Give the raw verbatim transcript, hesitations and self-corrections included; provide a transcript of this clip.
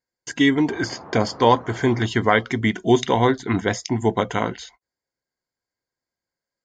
Namensgebend ist das dort befindliche Waldgebiet Osterholz im Westen Wuppertals.